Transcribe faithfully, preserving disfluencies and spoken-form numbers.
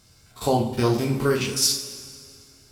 called building bridges.